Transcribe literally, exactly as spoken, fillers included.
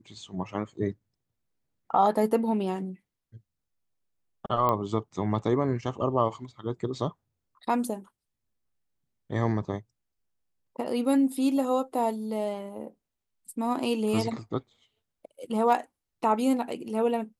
بس ومش عارف ايه. اه ترتيبهم يعني. اه بالظبط، هما تقريبا مش عارف اربع او خمس حاجات كده، صح؟ خمسة. ايه هما طيب؟ تقريبا في اللي هو بتاع ال اسمها ايه اللي هي لما- فيزيكال تاتش. اللي هو تعبير اللي هو لما